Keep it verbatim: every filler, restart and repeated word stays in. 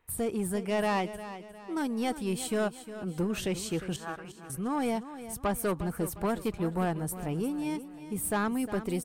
и загорать, но нет еще душащих жар зноя, способных испортить любое настроение и самые потрясающие